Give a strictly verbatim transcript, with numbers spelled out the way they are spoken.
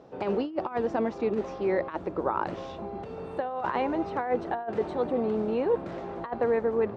And we are the summer students here at the garage. So I am in charge of the children and youth at the Riverwood